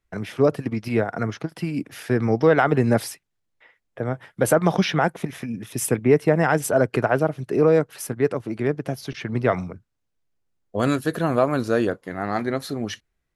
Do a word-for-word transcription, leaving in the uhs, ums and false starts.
انا مش في الوقت اللي بيضيع، انا مشكلتي في موضوع العامل النفسي. تمام. بس قبل ما اخش معاك في في في السلبيات، يعني عايز اسالك كده، عايز اعرف انت ايه رايك في السلبيات او في الايجابيات بتاعت السوشيال ميديا عموما. وانا الفكره انا بعمل زيك، يعني انا عندي نفس المشكله.